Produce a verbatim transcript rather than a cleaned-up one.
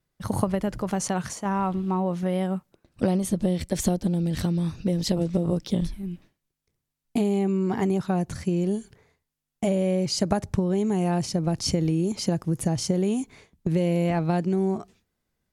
איך הוא חווה את התקופה של עכשיו, מה הוא עובר. אולי נספר איך תפסה אותנו המלחמה ביום שבת בבוקר. כן. Um, אני יכולה להתחיל. Uh, שבת פורים היה השבת שלי, של הקבוצה שלי, ועבדנו